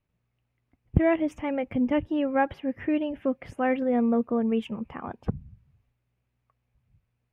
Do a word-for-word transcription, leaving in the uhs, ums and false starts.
Throughout his time at Kentucky, Rupp's recruiting focused largely on local and regional talent.